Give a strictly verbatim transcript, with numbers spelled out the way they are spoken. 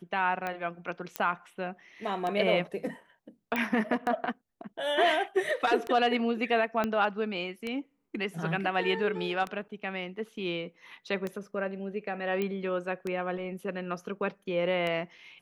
chitarra, gli abbiamo comprato il sax. Mamma mia, e... fa scuola di musica da quando ha due mesi, nel senso ah, che andava lì e dormiva praticamente. Sì, c'è questa scuola di musica meravigliosa qui a Valencia nel nostro quartiere